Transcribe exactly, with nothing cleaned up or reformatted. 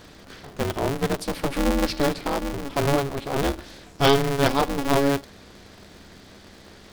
den Raum wieder zur Verfügung gestellt haben. Hallo an euch alle. Ähm, wir haben heute